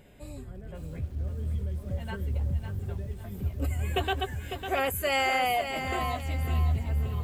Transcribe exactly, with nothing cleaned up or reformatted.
And that's again, and that's again. Press it.